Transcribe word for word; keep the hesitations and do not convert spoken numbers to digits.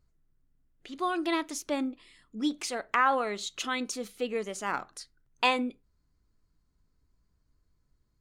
People aren't going to have to spend weeks or hours trying to figure this out. And